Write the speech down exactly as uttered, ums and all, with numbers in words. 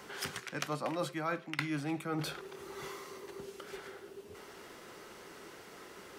etwas anders gehalten, wie ihr sehen könnt.